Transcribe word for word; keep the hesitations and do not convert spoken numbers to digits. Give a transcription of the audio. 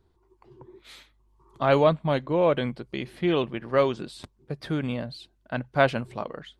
I want my garden to be filled with roses, petunias, and passion flowers.